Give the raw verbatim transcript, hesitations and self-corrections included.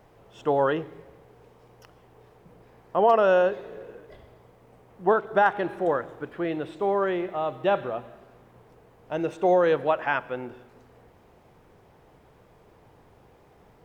story, I want to work back and forth between the story of Deborah and the story of what happened